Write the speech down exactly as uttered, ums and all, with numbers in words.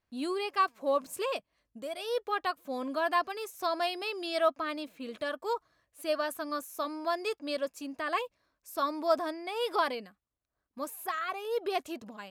Eureka फोर्ब्सले धेरै पटक phone गर्दा पनि समयमै मेरो पानी फिल्टरको सेवासँग सम्बन्धित मेरो चिन्तालाई सम्बोधन नै गरेन। म साह्रै व्यथित भएँ।